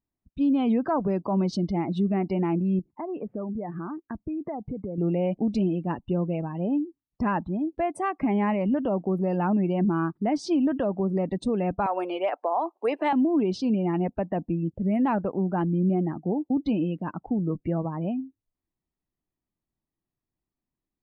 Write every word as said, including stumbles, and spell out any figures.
ပြည်နယ်ရွေးကောက်ပွဲကော်မရှင်ထံအယူခံတင်နိုင်ပြီးအဲ့ဒီအဆုံးအဖြတ်ဟာအပြီးသက်ဖြစ်တယ်လို့လည်းဦးတင်အေးကပြောခဲ့ပါတယ်။ဒါ့အပြင်ပယ်ချခံရတဲ့လွှတ်တော်ကိုယ်စားလှယ်လောင်းတွေထဲမှာလက်ရှိလွှတ်တော်ကိုယ်စားလှယ်တချို့လည်းပါဝင်နေတဲ့အပေါ်ဝေဖန်မှုတွေရှိနေတာနဲ့ပတ်သက်ပြီးသတင်းတောက်တဦးကမေးမြန်းတာကိုဦးတင်အေးကအခုလိုပြောပါတယ်။